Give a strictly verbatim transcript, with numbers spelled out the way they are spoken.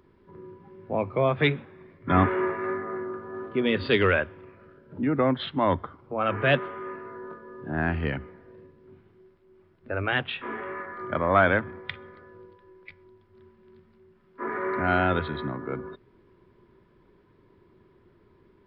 Want coffee? No. Give me a cigarette. You don't smoke. Want a bet? Ah, here. Got a match? Got a lighter. Ah, this is no good.